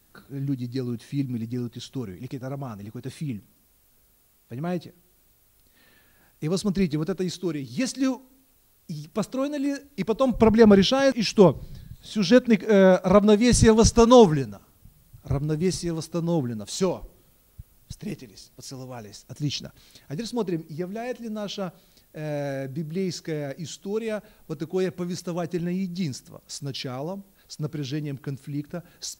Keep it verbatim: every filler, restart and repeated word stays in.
люди делают фильм или делают историю, или какой-то роман, или какой-то фильм. Понимаете? И вот смотрите, вот эта история. Если построена ли, и потом проблема решает, и что? Сюжетное э, равновесие восстановлено. Равновесие восстановлено. Все. Встретились, поцеловались. Отлично. А теперь смотрим, являет ли наша э, библейская история вот такое повествовательное единство с началом, с напряжением конфликта, с